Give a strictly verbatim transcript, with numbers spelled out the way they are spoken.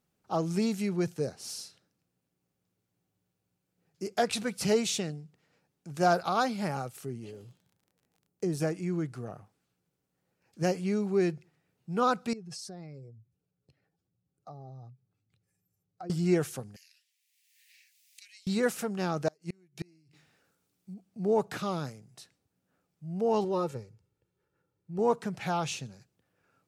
I'll leave you with this. The expectation that I have for you is that you would grow, that you would not be the same uh, a year from now. But a year from now, that you would be more kind, more loving, more compassionate,